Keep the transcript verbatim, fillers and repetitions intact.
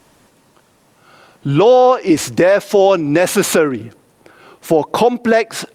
Law is therefore necessary for complex